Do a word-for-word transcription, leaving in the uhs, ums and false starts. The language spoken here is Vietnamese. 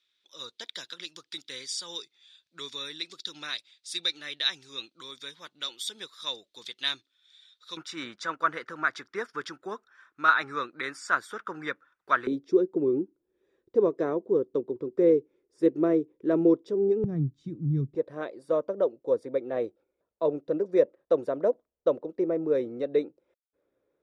ở tất cả các lĩnh vực kinh tế, xã hội. Đối với lĩnh vực thương mại, dịch bệnh này đã ảnh hưởng đối với hoạt động xuất nhập khẩu của Việt Nam. Không chỉ trong quan hệ thương mại trực tiếp với Trung Quốc, mà ảnh hưởng đến sản xuất công nghiệp, quản lý chuỗi cung ứng. Theo báo cáo của Tổng cục Thống kê, dệt may là một trong những ngành chịu nhiều thiệt hại do tác động của dịch bệnh này. Ông Thân Đức Việt, Tổng Giám đốc Tổng Công ty May mười nhận định,